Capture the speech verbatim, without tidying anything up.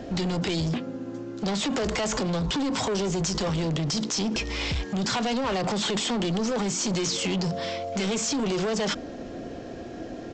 de nos pays. Dans ce podcast, comme dans tous les projets éditoriaux de Diptyque, nous travaillons à la construction de nouveaux récits des Suds, des récits où les voix africaines